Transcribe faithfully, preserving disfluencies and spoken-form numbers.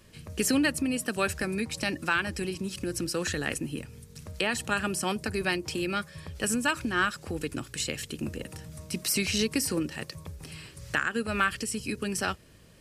Gesundheitsminister Wolfgang Mückstein war natürlich nicht nur zum Socialisen hier. Er sprach am Sonntag über ein Thema, das uns auch nach Covid noch beschäftigen wird: die psychische Gesundheit. Darüber machte sich übrigens auch